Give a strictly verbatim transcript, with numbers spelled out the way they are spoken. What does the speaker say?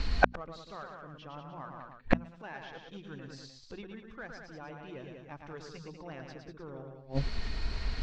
I brought a start from John Mark, and a flash of eagerness, but he repressed the idea after a single glance at the girl.